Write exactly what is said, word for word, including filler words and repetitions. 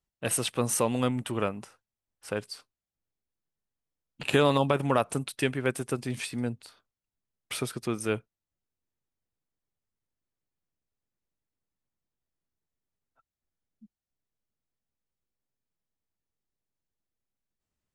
essa expansão não é muito grande, certo? E que ou não vai demorar tanto tempo e vai ter tanto investimento. Percebes o que eu estou a dizer?